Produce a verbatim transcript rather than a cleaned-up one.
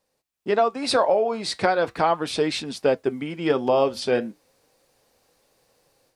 You know, these are always kind of conversations that the media loves, and